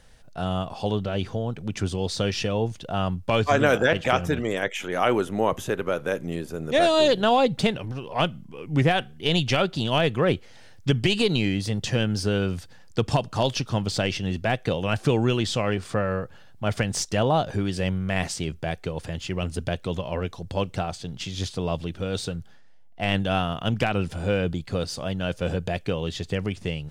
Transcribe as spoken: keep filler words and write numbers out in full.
uh, Holiday Haunt, which was also shelved. Um, both. I know that gutted me. Actually, I was more upset about that news than the. Yeah, I, no, I tend. I without any joking, I agree. The bigger news in terms of the pop culture conversation is Batgirl, and I feel really sorry for my friend Stella, who is a massive Batgirl fan. She runs the Batgirl to Oracle podcast, and she's just a lovely person. And uh, I'm gutted for her because I know for her Batgirl is just everything.